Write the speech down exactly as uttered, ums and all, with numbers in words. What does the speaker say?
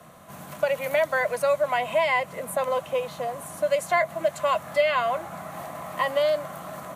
But if you remember, it was over my head in some locations. So they start from the top down, and then